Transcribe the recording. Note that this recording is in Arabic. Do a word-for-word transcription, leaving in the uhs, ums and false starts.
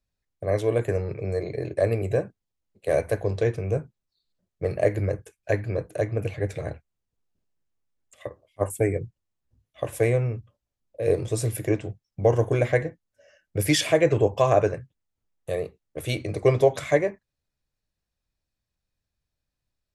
انا عايز اقول لك ان ان ال- الانمي ده كاتاك اون تايتن ده من اجمد اجمد اجمد الحاجات في العالم. ح- حرفيا حرفيا. آه، مسلسل فكرته بره كل حاجه، مفيش حاجه انت تتوقعها ابدا. يعني في انت كل ما تتوقع حاجه.